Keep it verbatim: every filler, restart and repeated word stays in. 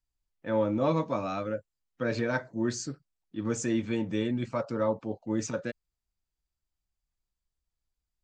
É uma nova palavra para gerar curso e você ir vendendo e faturar um pouco com isso até